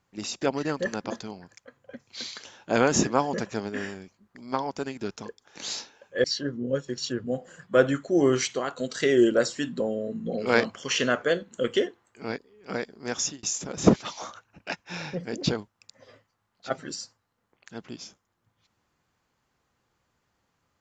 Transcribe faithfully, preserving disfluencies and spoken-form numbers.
Il est super moderne ton appartement. Ah ouais, c'est marrant, t'as quand même euh, marrante anecdote, hein. Effectivement, effectivement. Bah du coup, euh, je te raconterai euh, la suite dans, dans un Ouais, prochain appel, ok? ouais, ouais, merci, ça c'est marrant. Ouais, ciao, À ciao, plus. à plus.